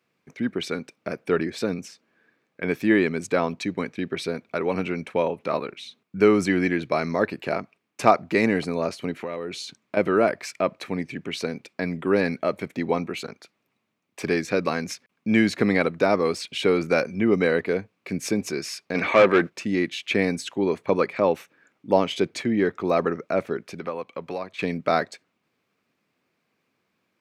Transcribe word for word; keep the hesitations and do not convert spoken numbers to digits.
three percent at thirty cents, and Ethereum is down two point three percent at one hundred twelve dollars. Those are your leaders by market cap. Top gainers in the last twenty-four hours, EverX up twenty-three percent and Grin up fifty-one percent. Today's headlines. News coming out of Davos shows that New America, Consensus, and Harvard T H Chan School of Public Health launched a two-year collaborative effort to develop a blockchain-backed